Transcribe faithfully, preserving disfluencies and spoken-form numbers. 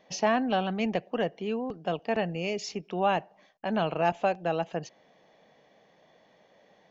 Interessant l'element decoratiu del carener situat en el ràfec de la façana.